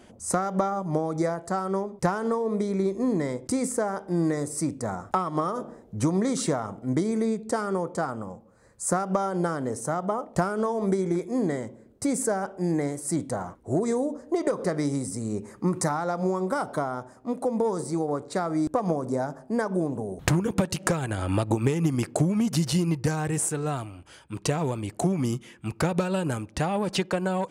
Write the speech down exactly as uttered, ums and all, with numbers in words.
saba moja tano tano mbili nne tisa nne sita ama jumlisha mbili tano tano saba nane saba tano mbili nne tisa nne sita. Huyu ni Dokta Bihizi, mtaalamu wa ngaka, mkombozi wa wachawi pamoja na gundu. Tunapatikana Magomeni Mikumi jijini Dar es Salaam, mtaa wa Mikumi mkabala na mtaa wa Chekanao.